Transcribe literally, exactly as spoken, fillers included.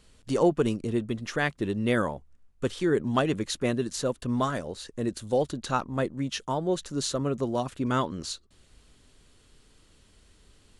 The opening, it had been contracted and narrow, but here it might have expanded itself to miles, and its vaulted top might reach almost to the summit of the lofty mountains.